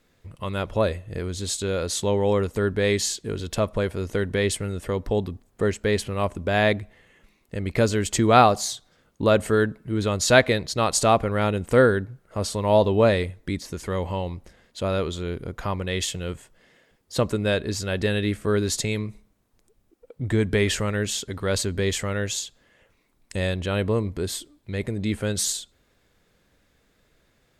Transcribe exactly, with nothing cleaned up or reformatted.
on that play. It was just a, a slow roller to third base. It was a tough play for the third baseman. The throw pulled the first baseman off the bag. And because there's two outs, Ledford, who was on second, is not stopping around in third, hustling all the way, beats the throw home. So that was a, a combination of something that is an identity for this team. Good base runners, aggressive base runners. And Johnny Bloom is making the defense